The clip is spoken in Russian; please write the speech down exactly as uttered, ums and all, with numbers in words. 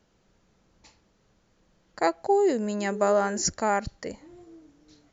какой у меня баланс карты